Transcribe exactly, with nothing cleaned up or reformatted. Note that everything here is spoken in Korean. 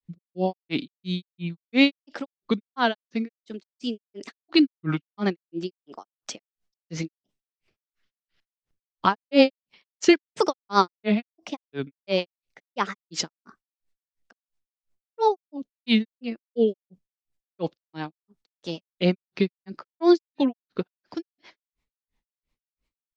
와 이 이 이 왜 그렇 그렇구나라는 생각이 좀 들 수 있는 한국인도 별로 좋아하는 엔딩인 것 같아요. 제 생각에. 아예 슬프거나 행복해야 되는데 그게 아니잖아. 그러니까 이게 어 없잖아요. 이게 애 그냥 그런 식으로 그 근데